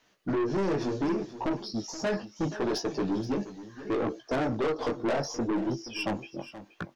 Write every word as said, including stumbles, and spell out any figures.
Le V F B conquit cinq titres de cette ligue et obtint d'autres places de vice-champion.